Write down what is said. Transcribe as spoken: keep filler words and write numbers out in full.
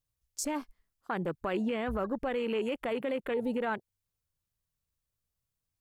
ச்சே, அந்த பையன் வகுப்பறையிலேயே கைகளை கழுவுகிறான்.